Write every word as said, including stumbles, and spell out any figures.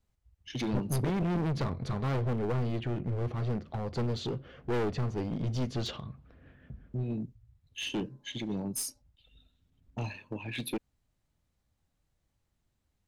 是这个样子。你你你长长大以后，你万一就你会发现哦，真的是我有这样子一技之长。嗯，是是这个样子。哎，我还是觉得。